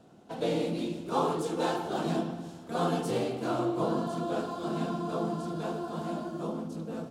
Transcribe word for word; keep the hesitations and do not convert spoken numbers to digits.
Baby, going to Bethlehem, gonna take a boat to Bethlehem, going to Bethlehem, going to Bethlehem.